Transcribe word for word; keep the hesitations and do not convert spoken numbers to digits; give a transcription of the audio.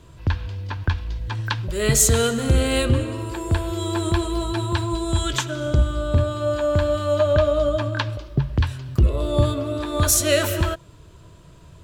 Bésame mucho, como se fue.